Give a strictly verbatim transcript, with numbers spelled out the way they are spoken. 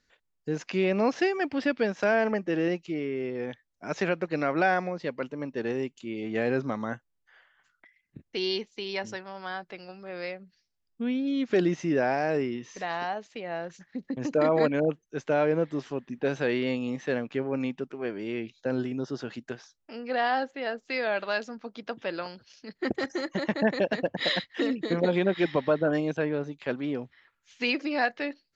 Es que no sé, me puse a pensar, me enteré de que hace rato que no hablamos y aparte me enteré de que ya eres mamá. Sí, sí, ya soy mamá, tengo un bebé. Uy, felicidades. Gracias. Estaba bonito, estaba viendo tus fotitas ahí en Instagram, qué bonito tu bebé, tan lindos sus ojitos. Gracias, sí, verdad, es un poquito pelón. Me imagino que el papá también es algo así calvillo. Sí, fíjate.